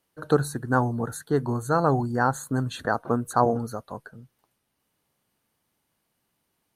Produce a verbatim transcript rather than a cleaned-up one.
Reflektor sygnału morskiego zalał jasnym światłem całą zatokę.